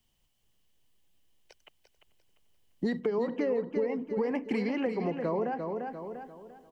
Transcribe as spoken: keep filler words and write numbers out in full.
Y peor que pueden, pueden escribirle como que ahora